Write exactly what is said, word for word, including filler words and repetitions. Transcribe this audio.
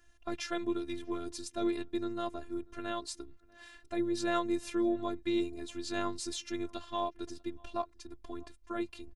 I trembled at these words as though it had been another who had pronounced them. They resounded through all my being as resounds the string of the harp that has been plucked to the point of breaking.